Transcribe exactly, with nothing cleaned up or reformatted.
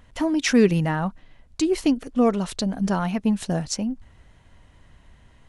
Tell me truly now, do you think that Lord Lufton and I have been flirting?"